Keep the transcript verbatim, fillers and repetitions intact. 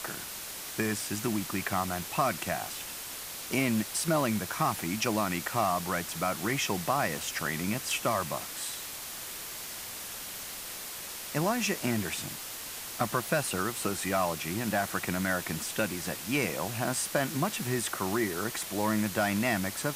This is the Weekly Comment Podcast. In Smelling the Coffee, Jelani Cobb writes about racial bias training at Starbucks. Elijah Anderson, a professor of sociology and African American studies at Yale, has spent much of his career exploring the dynamics of